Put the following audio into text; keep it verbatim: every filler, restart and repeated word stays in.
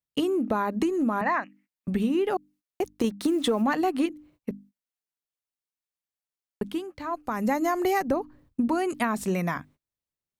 ᱤᱧ ᱵᱟᱨ ᱫᱤᱱ ᱢᱟᱲᱟᱝ ᱵᱷᱤᱲ ᱚᱠᱛᱚ ᱛᱤᱠᱤᱱ ᱡᱚᱢᱟᱜ ᱞᱟᱹᱜᱤᱫ ᱯᱟᱨᱠᱤᱝ ᱴᱷᱟᱶ ᱯᱟᱸᱡᱟ ᱧᱟᱢ ᱨᱮᱭᱟᱜ ᱫᱚ ᱵᱟᱹᱧ ᱟᱸᱥ ᱞᱮᱱᱟ ᱾